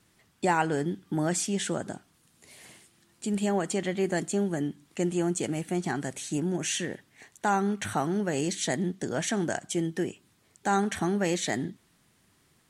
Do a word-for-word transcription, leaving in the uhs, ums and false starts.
亚伦、摩西说的。今天我借着这段经文跟弟兄姐妹分享的题目是当成为神得胜的军队。当成为神